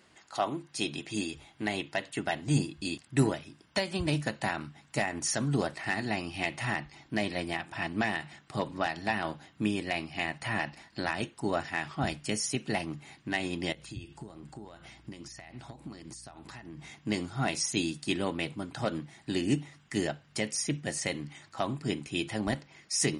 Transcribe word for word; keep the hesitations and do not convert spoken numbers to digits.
ของ จี ดี พี ในปัจจุบันนี้อีกด้วยแต่อย่างไรก็ตามการสำรวจหาแหล่งแร่ธาตุในระยะผ่านมาพบว่าลาวมีแหล่งแร่ธาตุหลายกว่าห้าร้อยเจ็ดสิบแหล่งในเนื้อที่กว้างกว่า หนึ่งแสนหกหมื่นสองพันหนึ่งร้อยสี่ กิโลเมตรมณฑลหรือเกือบ เจ็ดสิบเปอร์เซ็นต์ ของพื้นที่ทั้งหมดซึ่ง